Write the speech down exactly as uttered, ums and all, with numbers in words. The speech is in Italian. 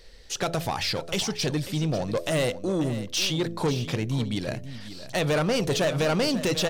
Scatafascio e succede il finimondo. È un circo incredibile. È veramente, cioè veramente c'è